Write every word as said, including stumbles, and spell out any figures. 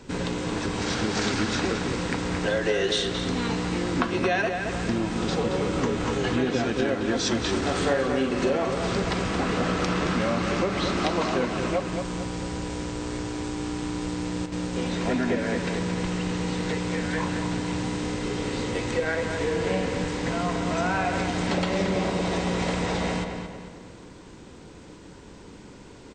There it is. You got it? You got it there. How far do we need to go? Whoops, almost there. Nope, nope. Underneath. Big guy.